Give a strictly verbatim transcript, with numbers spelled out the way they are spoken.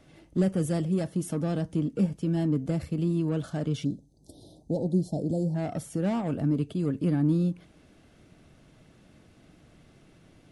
لا تزال هي في صدارة الاهتمام الداخلي والخارجي، وأضيف إليها الصراع الأمريكي الإيراني